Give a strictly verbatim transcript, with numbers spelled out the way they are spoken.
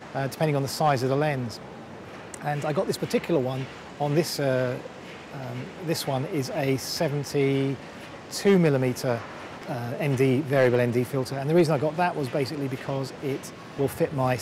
uh, depending on the size of the lens. And I got this particular one on this, uh, um, this one is a seventy-two millimeter uh, N D, variable N D filter. And the reason I got that was basically because it will fit my